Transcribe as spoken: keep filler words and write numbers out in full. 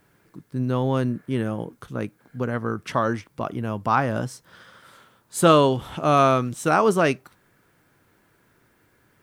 no one, you know, like whatever charged, but you know, by us. So, um, so that was like